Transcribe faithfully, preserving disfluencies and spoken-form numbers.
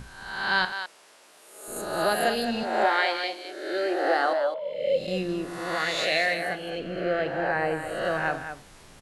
Uh, luckily you run really well. You run errands and you, like, you guys still have